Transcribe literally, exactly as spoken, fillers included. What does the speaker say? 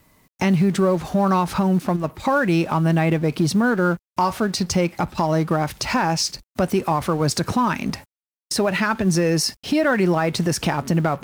and who drove Hornoff home from the party on the night of Vicki's murder, offered to take a polygraph test, but the offer was declined. So what happens is he had already lied to this captain about